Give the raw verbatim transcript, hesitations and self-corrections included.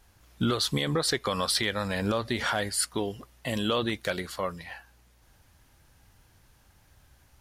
Los miembros se conocieron en Lodi High School en Lodi, California.